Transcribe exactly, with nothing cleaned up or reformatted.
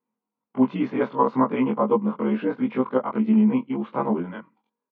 Пути и средства рассмотрения подобных происшествий четко определены и установлены.